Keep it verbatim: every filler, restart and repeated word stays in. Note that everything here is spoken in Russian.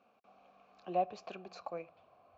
ляпис трубецкой